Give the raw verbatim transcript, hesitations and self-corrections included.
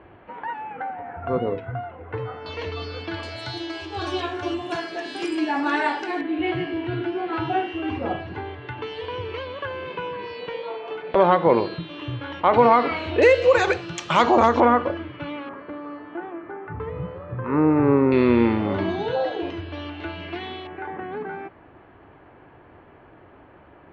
बरोबर हा करो हा करो हा এই পড়ে যাবে হা কর হা কর হা কর